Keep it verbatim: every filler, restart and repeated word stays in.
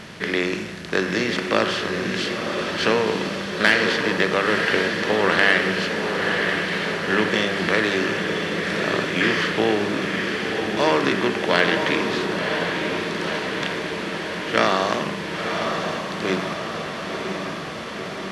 That these persons so nicely decorated, four hands, looking very uh, useful, all the good qualities. So, with